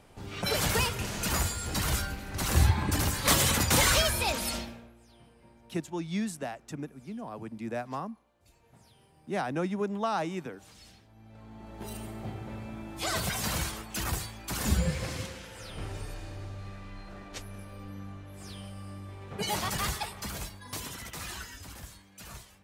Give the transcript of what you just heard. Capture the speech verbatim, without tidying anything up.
Kids will use that to, you know I wouldn't do that, Mom. Yeah, I know you wouldn't lie either.